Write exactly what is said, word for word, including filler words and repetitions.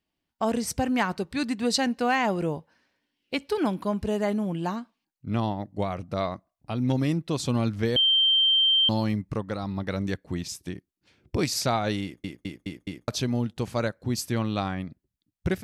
Ho risparmiato più di duecento euro. E tu non comprerai nulla? No, guarda, al momento sono al vero in programma grandi acquisti. Poi sai, mi piace molto fare acquisti online.